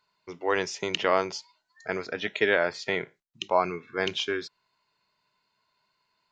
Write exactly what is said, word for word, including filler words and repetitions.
was born in Saint John's and was educated at Saint Bonaventure's